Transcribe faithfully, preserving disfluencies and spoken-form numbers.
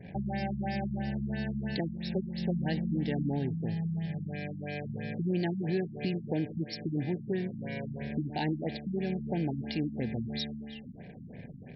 Dat Schöpfer halten der Mäuse, die nach Hörspiel von Christine Hussel, über eine Erzählung von Martin Ebert.